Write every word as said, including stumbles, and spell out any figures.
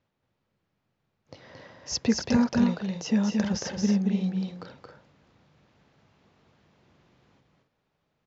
спектакли театра современник